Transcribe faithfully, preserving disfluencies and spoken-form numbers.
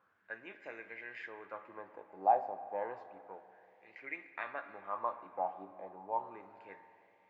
A new television show documented the lives of various people, including Ahmad Mohamed Ibrahim and Wong Lin Ken.